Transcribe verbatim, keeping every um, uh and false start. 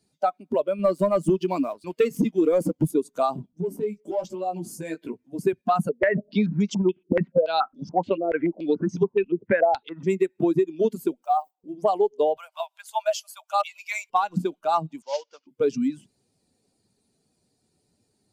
está com problema na Zona Azul de Manaus, não tem segurança para os seus carros, você encosta lá no centro, você passa dez, quinze, vinte minutos para esperar o funcionário vir com você, se você não esperar, ele vem depois, ele multa seu carro, o valor dobra, a pessoa mexe no seu carro e ninguém paga o seu carro de volta, o prejuízo.